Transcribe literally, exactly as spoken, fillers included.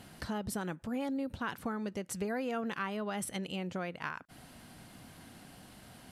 Club's on a brand new platform with its very own iOS and Android app.